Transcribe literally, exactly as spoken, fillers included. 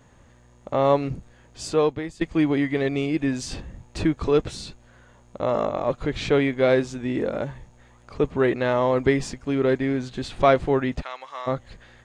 Um, so basically what you're going to need is two clips. Uh, I'll quick show you guys the uh, clip right now, and basically what I do is just five forty Tomahawk